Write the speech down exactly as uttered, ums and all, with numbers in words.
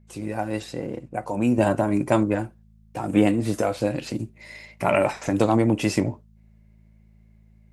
actividades, eh, la comida también cambia. También, si te vas a- sí. Claro, el acento cambia muchísimo.